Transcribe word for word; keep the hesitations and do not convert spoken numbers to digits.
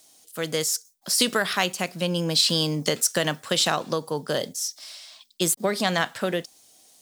for this super high-tech vending machine that's going to push out local goods, is working on that prototype.